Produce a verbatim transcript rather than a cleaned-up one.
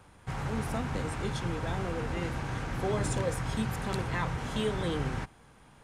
Ooh, something's itching me, but I don't know what it is. Four Swords keeps coming out. Healing.